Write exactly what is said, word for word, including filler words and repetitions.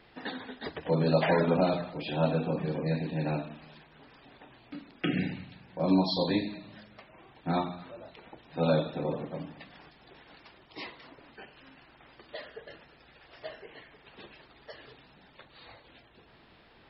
وبلا قولها وشهادتها في رؤية الهلال. وأما الصبي ها فلا يعتبر بقلب.